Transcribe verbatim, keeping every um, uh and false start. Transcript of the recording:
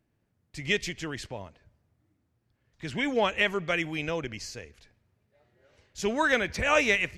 to get you to respond. Because we want everybody we know to be saved. So we're going to tell you, if,